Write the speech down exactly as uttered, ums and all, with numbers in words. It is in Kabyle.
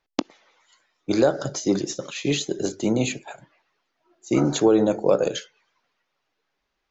Ilaq ad tili teqcict d tin icebḥen, tin ttwalin akk warrac.